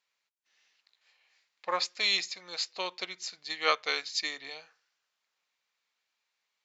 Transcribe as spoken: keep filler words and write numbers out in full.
простые истины сто тридцать девятая серия.